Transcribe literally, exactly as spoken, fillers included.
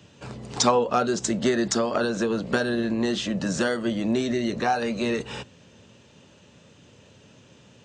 Told others to get it, told others it was better than this, you deserve it, you need it, you gotta get it.